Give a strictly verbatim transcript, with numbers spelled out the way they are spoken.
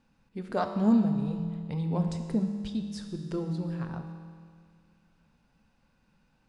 You've got no money and you want to compete with those who have.